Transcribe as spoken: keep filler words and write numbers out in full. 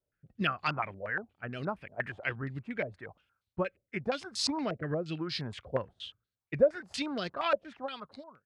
Now, I'm not a lawyer. I know nothing. I just I read what you guys do. But it doesn't seem like a resolution is close. It doesn't seem like, oh, it's just around the corner.